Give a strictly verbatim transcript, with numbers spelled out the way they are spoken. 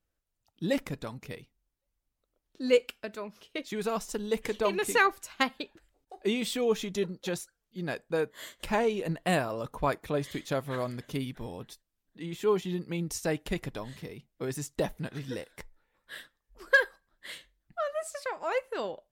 Lick a donkey. Lick a donkey. She was asked to lick a donkey. In the self-tape. Are you sure she didn't just, you know, the K and L are quite close to each other on the keyboard. Are you sure she didn't mean to say kick a donkey? Or is this definitely lick? Well, well, this is what I thought.